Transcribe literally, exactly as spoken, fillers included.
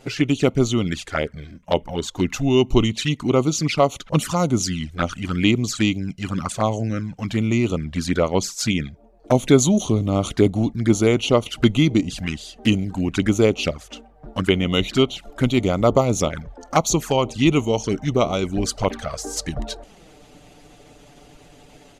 unterschiedlicher Persönlichkeiten, ob aus Kultur, Politik oder Wissenschaft, und frage sie nach ihren Lebenswegen, ihren Erfahrungen und den Lehren, die sie daraus ziehen. Auf der Suche nach der guten Gesellschaft begebe ich mich in gute Gesellschaft. Und wenn ihr möchtet, könnt ihr gern dabei sein. Ab sofort jede Woche überall, wo es Podcasts gibt.